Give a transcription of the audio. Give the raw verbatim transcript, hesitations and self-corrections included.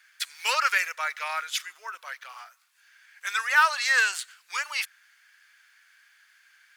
It's motivated by God. It's rewarded by God. And the reality is, when we